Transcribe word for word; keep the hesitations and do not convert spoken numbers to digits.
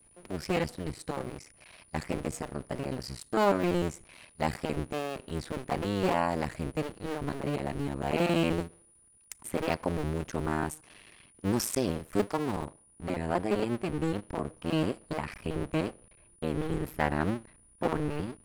pusieras tus stories. La gente se rotaría los stories, la gente insultaría, la gente lo mandaría a la mierda a él. Sería como mucho más, no sé, fue como, de verdad ahí entendí por qué la gente en Instagram pone